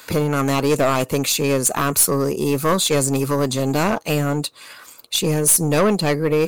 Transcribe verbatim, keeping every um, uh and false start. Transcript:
opinion on that either. I think she is absolutely evil. She has an evil agenda, and she has no integrity.